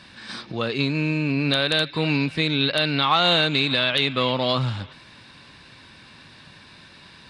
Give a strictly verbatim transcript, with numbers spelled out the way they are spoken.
وإن لكم في الأنعام لعبرة